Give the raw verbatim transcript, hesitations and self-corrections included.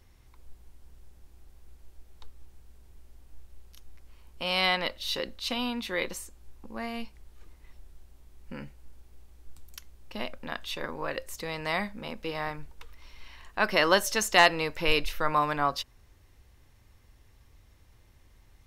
And it should change right away. Hmm. Okay, I'm not sure what it's doing there. Maybe I'm... Okay, let's just add a new page for a moment. I'll